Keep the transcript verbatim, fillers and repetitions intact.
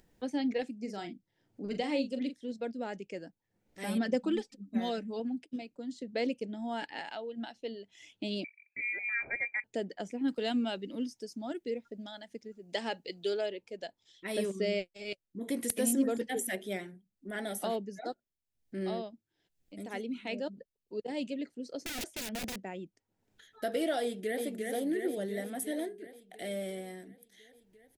مثلا جرافيك ديزاين، وده هيجيب لك فلوس برضو بعد كده، فاهمه؟ ده كله استثمار. هو ممكن ما يكونش في بالك ان هو اول ما اقفل يعني تد... اصل احنا كلنا لما بنقول استثمار بيروح في دماغنا فكره الذهب، الدولار كده. ايوه بس ممكن تستثمر في نفسك يعني، معنى اصح. اه بالظبط. اه انت تعلمي حاجه وده هيجيب لك فلوس اصلا بس على المدى البعيد. طب ايه رايك، جرافيك ديزاينر ولا مثلا آه